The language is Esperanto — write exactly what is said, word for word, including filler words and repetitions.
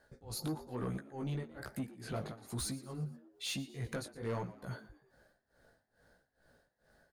Post du horoj oni ne praktikis la transfuzion, ŝi estas pereonta.